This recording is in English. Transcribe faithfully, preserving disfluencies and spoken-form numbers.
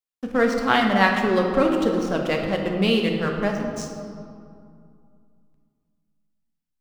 The first time an actual approach to the subject had been made in her presence.